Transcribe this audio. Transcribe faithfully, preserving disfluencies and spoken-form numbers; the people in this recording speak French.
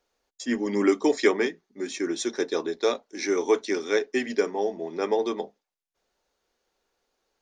Si vous nous le confirmez, monsieur le secrétaire d'État, je retirerai évidemment mon amendement.